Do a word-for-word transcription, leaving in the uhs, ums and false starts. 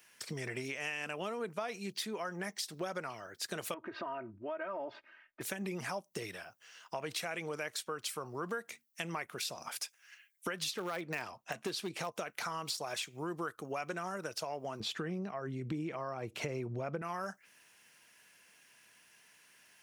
community, and I want to invite you to our next webinar. It's going to focus on what else? Defending health data. I'll be chatting with experts from Rubrik and Microsoft. Register right now at thisweekhealth.com slash Rubrik webinar. That's all one string, R U B R I K webinar.